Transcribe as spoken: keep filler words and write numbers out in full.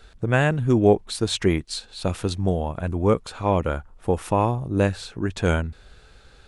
The man who walks the streets suffers more and works harder for far less return.